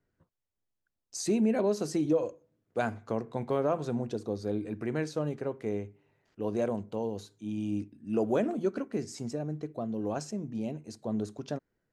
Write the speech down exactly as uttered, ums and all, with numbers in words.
Sí, mira vos, así yo, ah, cor- concordamos en muchas cosas. El, el primer Sony creo que lo odiaron todos y lo bueno, yo creo que sinceramente cuando lo hacen bien es cuando escuchan